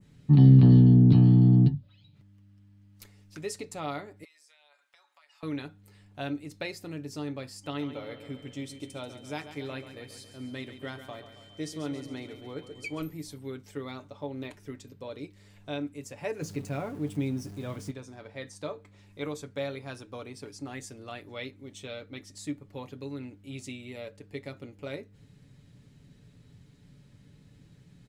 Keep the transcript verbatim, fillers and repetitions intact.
So this guitar is uh, built by Hohner. Um, it's based on a design by Steinberg, who produced guitars exactly like this and made of graphite. This one is made of wood. It's one piece of wood throughout the whole neck through to the body. Um, it's a headless guitar, which means it obviously doesn't have a headstock. It also barely has a body, so it's nice and lightweight, which uh, makes it super portable and easy uh, to pick up and play.